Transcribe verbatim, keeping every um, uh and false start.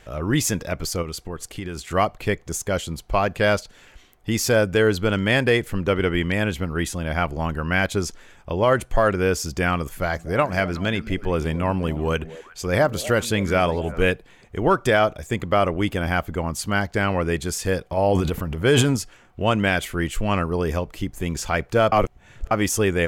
a recent episode of Sportskeeda's Dropkick Discussions podcast. He said there has been a mandate from W W E management recently to have longer matches. A large part of this is down to the fact that they don't have as many people as they normally would, so they have to stretch things out a little bit. It worked out, I think, about a week and a half ago on SmackDown, where they just hit all the different divisions, one match for each one. It really helped keep things hyped up. Obviously, they